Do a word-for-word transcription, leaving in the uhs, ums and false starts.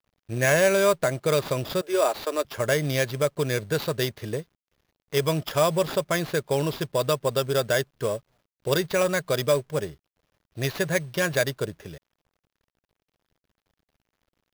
ନ୍ୟାୟାଳୟ ତାଙ୍କର ସଂସଦୀୟ ଆସନ ଛଡ଼ାଇ ନିଆଯିବାକୁ ନିର୍ଦ୍ଦେଶ ଦେଇଥିଲେ ଏବଂ ଛଅ ବର୍ଷ ପାଇଁ ସେ କୌଣସି ପଦପଦବୀର ଦାୟିତ୍ୱ ପରିଚାଳନା କରିବା ଉପରେ ନିଷେଧାଜ୍ଞା ଜାରି କରିଥିଲେ।